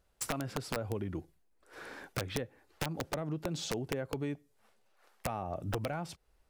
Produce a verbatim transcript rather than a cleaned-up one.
stane se svého lidu. Takže tam opravdu ten soud je jakoby ta dobrá